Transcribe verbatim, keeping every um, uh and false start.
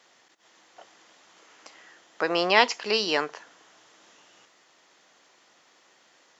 поменять клиент